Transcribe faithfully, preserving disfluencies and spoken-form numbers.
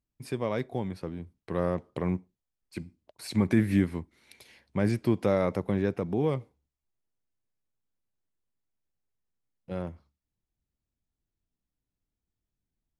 você vai lá e come, sabe? Pra, pra não, tipo, se manter vivo. Mas e tu, tá, tá com a dieta boa? Ah,